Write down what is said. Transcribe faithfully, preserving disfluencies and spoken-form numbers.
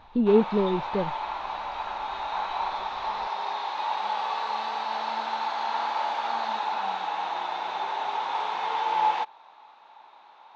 He ain't no Easter.